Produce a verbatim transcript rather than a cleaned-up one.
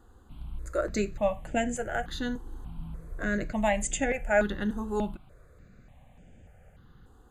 It's got a deep pore cleansing action, and it combines cherry powder and jojoba.